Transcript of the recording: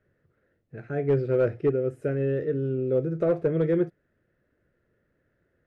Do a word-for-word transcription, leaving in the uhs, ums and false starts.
حاجة شبه كده، بس يعني ال- والدتي بتعرف تعمله جامد.